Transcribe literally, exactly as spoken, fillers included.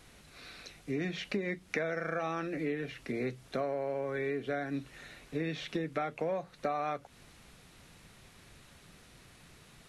Iski kerran, iski toisen, iskipä kohtaa.